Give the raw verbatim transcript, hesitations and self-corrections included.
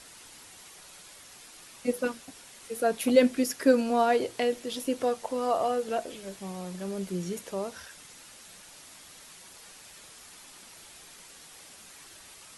C'est ça. C'est ça. Tu l'aimes plus que moi, elle, je sais pas quoi. Oh, là, je- enfin, vraiment des histoires.